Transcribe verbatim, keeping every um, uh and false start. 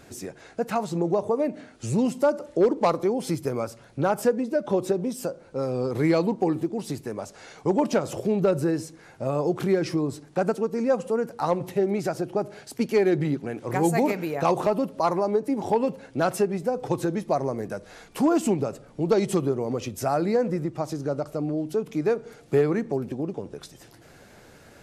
და თავს მოგვახვევენ ზუსტად ორ პარტიულ სისტემას, ნაცების და ქოცების რეალურ პოლიტიკურ სისტემას. როგორც ჩანს, ხუნდაძეს, ოქრიაშვილს გადაწყვეტილი აქვს სწორედ ამ თემის, ასე ვთქვათ, სპიკერები იყვნენ. როგორ გავხადოთ პარლამენტი მხოლოდ ნაცების და ქოცების პარლამენტად. თუ ეს უნდათ, უნდა იცოდე, რომ ამაში ძალიან დიდი ფასის გადახდა მოუწევთ კიდევ ბევრი პოლიტიკური კონტექსტით.